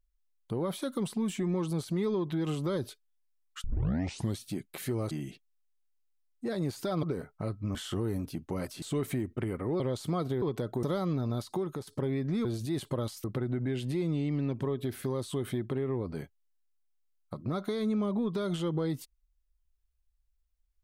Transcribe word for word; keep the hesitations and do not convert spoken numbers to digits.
то во всяком случае можно смело утверждать, что в к философии я не стану отношой антипатии. София природа рассматривала такое странно, насколько справедливо здесь простое предубеждение именно против философии природы. Однако я не могу также обойти